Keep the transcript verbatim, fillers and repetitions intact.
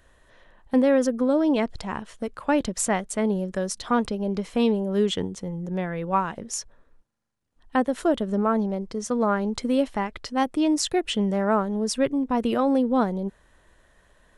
And there is a glowing epitaph that quite upsets any of those taunting and defaming allusions in The Merry Wives. At the foot of the monument is a line to the effect that the inscription thereon was written by the only one in